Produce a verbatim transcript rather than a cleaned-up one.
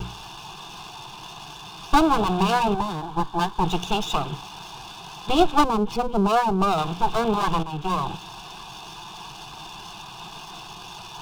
Some women marry men with less education. These women tend to marry men who earn more than they do.